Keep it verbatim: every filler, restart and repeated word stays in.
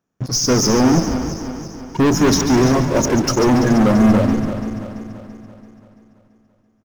ist der Sohn, Kurfürst Georg auf dem Thron in London.